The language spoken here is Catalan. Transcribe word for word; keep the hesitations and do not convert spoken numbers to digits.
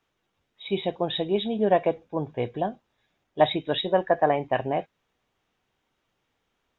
Si s'aconseguís millorar aquest punt feble, la situació del català a Internet